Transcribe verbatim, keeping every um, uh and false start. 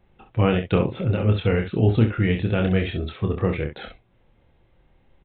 Bionic Dots and Atmospherics also created animations for the project.